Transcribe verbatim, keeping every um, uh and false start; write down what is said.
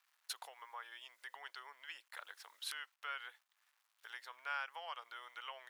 så kommer man ju in, det går inte att undvika liksom. Super liksom närvarande under lång